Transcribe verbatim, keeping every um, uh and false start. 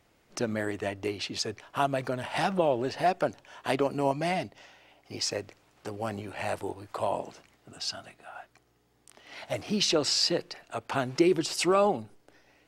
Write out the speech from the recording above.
to Mary that day. She said, how am I going to have all this happen? I don't know a man. And he said, the one you have will be called the Son of God. And he shall sit upon David's throne.